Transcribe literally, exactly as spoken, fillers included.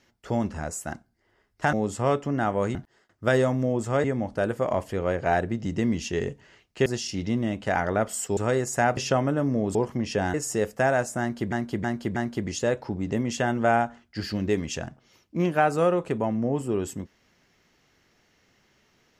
تند هستن. تن موزها تو نواحی و یا موزهای مختلف آفریقای غربی دیده میشه که شیرینه که اغلب سوزهای سبز شامل موز سرخ میشن، سفت‌تر هستن که بن که بن که بن که بیشتر کوبیده میشن و جوشونده میشن. این غذا رو که با موز درست میکنن